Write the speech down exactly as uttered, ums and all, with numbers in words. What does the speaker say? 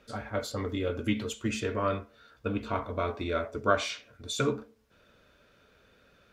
I have some of the uh, the Vitos pre-shave on. Let me talk about the uh, the brush and the soap.